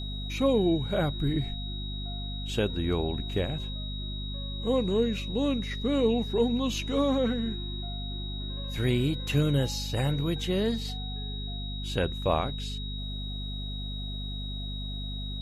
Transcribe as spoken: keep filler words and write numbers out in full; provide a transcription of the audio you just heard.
"So happy," said the old cat. "A nice lunch fell from the sky." "Three tuna sandwiches?" said Fox.